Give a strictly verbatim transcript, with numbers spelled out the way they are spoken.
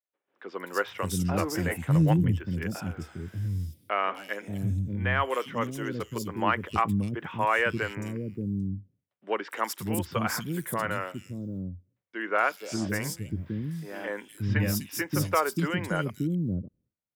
because I'm in restaurants and stuff, and they kind of want me to see it. Uh, Right. and now what I try to do is I put the mic up a bit higher than what is comfortable, so I have to kind of do that to Yeah. sing. Yeah. And since since I started doing that,